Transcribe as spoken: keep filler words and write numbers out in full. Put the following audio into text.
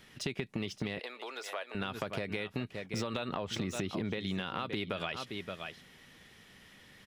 Ticket nicht mehr im bundesweiten Nahverkehr gelten, sondern ausschließlich im Berliner A B-Bereich.